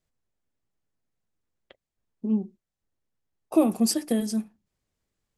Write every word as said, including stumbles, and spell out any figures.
Hum, Com, com certeza.